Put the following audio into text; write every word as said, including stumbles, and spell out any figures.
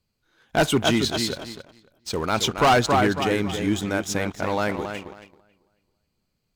That's what That's Jesus, what Jesus said. said. So we're not so surprised, we're not surprised to hear James, James using that same kind of language. language.